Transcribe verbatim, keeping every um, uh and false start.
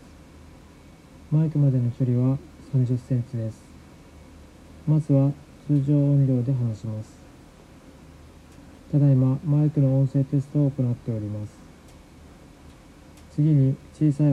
マイクまでの距離はさんじゅっセンチです。まずは通常音量で話します。ただいまマイクの音声テストを行っております。次に小さい